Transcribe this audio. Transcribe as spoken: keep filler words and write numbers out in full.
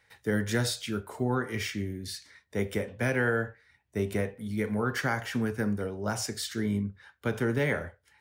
They're just your core issues. They get better. They get, you get more traction with them. They're less extreme, but they're there.